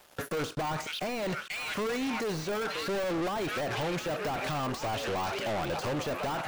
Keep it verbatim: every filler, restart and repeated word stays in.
first box and free dessert for life at homechef dot com slash locked on. That's homechef dot